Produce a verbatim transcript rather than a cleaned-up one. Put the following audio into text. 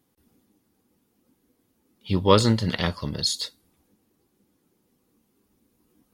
He wasn't an acclimist.